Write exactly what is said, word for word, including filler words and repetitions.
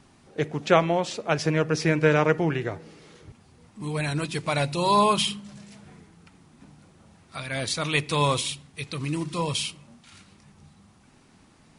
Escuchamos al señor presidente de la República. Muy buenas noches para todos. Agradecerle estos, estos minutos